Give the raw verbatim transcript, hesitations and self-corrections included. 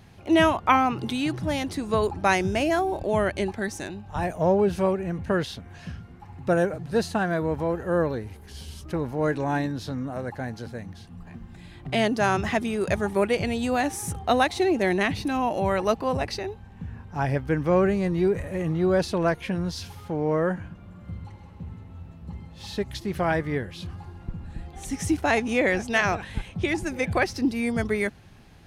Now, um, do you plan to vote by mail or in person? I always vote in person, but I, this time I will vote early to avoid lines and other kinds of things. Okay. And um, have you ever voted in a U S election, either a national or a local election? I have been voting in, U- in U S elections for sixty-five years. sixty-five years. Now, here's the big question. Do you remember your